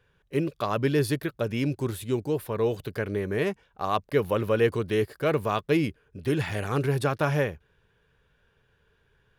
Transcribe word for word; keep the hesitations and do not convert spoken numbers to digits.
ان قابل ذکر قدیم کرسیوں کو فروخت کرنے میں آپ کے ولولے کو دیکھ کر واقعی دل حیران رہ جاتا ہے۔